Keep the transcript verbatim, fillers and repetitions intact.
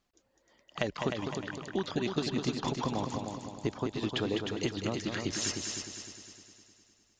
Elle produit, outre des cosmétiques proprement dits, des produits de toilette et de dentifrice.